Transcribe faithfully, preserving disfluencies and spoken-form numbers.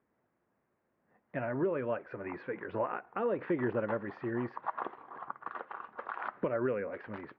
And I really like some of these figures. Well, I, I like figures out of every series, but I really like some of these